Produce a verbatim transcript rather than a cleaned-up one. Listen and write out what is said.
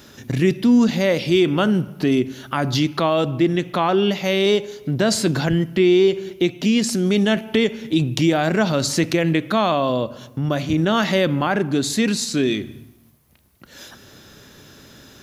ऋतु है हेमंत, आज का दिन काल है दस घंटे इक्कीस मिनट ग्यारह सेकेंड का। महीना है मार्गशीर्ष,